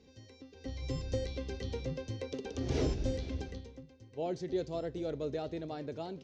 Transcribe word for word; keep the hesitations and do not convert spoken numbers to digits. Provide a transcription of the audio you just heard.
walled city authority और बल्दियाती नुमाइंदगान